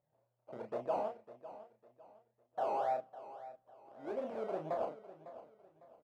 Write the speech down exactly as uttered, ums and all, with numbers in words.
You're going to be able to know